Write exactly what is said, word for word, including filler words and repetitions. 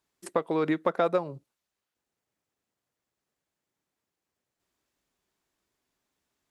pra colorir pra cada um.